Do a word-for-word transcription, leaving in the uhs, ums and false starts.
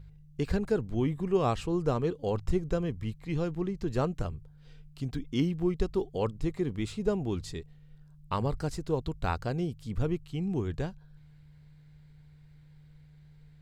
এখানকার বইগুলো আসল দামের অর্ধেক দামে বিক্রি হয় বলেই তো জানতাম, কিন্তু এই বইটা তো অর্ধেকের বেশি দাম বলছে। আমার কাছে তো অত টাকা নেই, কিভাবে কিনবো এটা?